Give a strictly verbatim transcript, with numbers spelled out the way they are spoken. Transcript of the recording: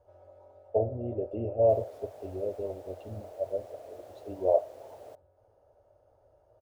أمي لديها رخصة قيادة ولكنها لا تقود سيارة.